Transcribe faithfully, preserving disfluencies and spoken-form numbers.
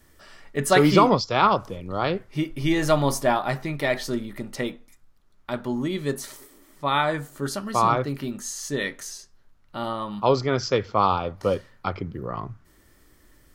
It's so like he's he, almost out then, right? He he is almost out. I think actually you can take, I believe it's five. For some reason five? I'm thinking six. Um, I was going to say five, but I could be wrong.